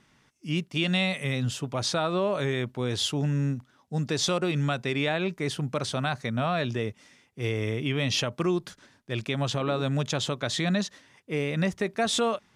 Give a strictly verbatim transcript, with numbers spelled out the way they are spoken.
y tiene en su pasado eh, pues un, un tesoro inmaterial que es un personaje, ¿no? El de eh, Ibn Shaprut, del que hemos hablado en muchas ocasiones. Eh, en este caso,